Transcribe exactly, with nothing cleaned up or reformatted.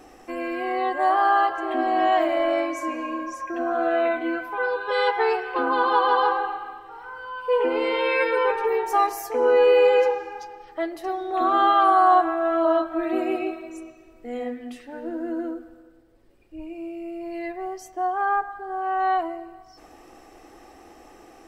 Hear the daisies guard you from every harm. Here your dreams are sweet, and tomorrow brings them true. Here is the place.